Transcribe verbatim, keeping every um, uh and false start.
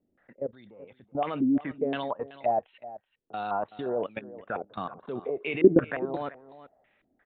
every day. If it's not on the YouTube channel, it's at uh, serial at midnight dot com. So it, it is a balance.